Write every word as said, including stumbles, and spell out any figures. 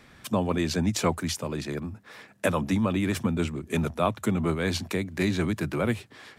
dan wanneer ze niet zou kristalliseren. En op die manier is men dus inderdaad kunnen bewijzen, kijk, deze witte dwerg